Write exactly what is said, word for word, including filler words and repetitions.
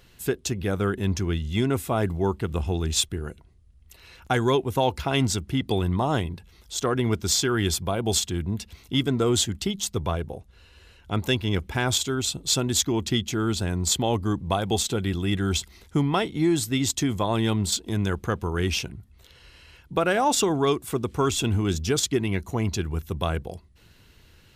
fit together into a unified work of the Holy Spirit. I wrote with all kinds of people in mind, starting with the serious Bible student, even those who teach the Bible. I'm thinking of pastors, Sunday school teachers, and small group Bible study leaders who might use these two volumes in their preparation. But I also wrote for the person who is just getting acquainted with the Bible.